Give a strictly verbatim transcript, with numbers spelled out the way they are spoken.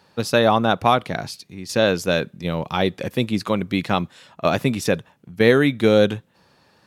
to say on that podcast, he says that, you know, I, I think he's going to become, uh, I think he said, very good